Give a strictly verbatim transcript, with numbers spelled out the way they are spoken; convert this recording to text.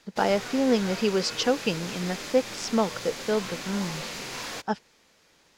by a feeling that he was choking in the thick smoke that filled the room. A